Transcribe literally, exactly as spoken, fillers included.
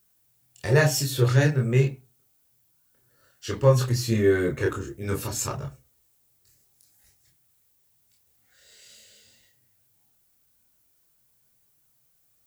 Elle est assez sereine, mais je pense que c'est euh, quelque, une façade.